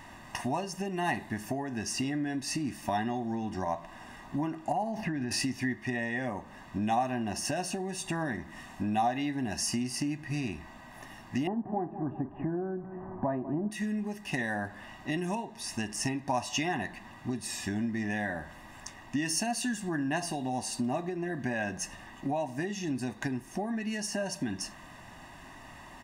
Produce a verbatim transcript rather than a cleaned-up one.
'Twas the night before the C M M C final rule drop, when all through the C three P A O, not an assessor was stirring, not even a C C P. The endpoints were secured by Intune with care in hopes that Saint Bostjanic would soon be there. The assessors were nestled all snug in their beds, while visions of conformity assessments